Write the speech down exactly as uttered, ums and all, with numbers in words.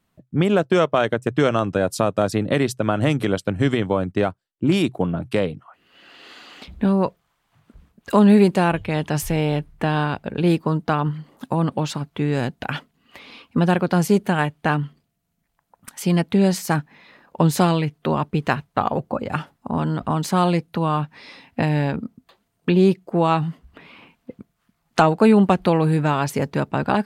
Millä työpaikat ja työnantajat saataisiin edistämään henkilöstön hyvinvointia liikunnan keinoin? No, on hyvin tärkeää se, että liikunta on osa työtä. Ja mä tarkoitan sitä, että siinä työssä on sallittua pitää taukoja, on, on sallittua ö, liikkua. Taukojumpat on ollut hyvä asia työpaikalla.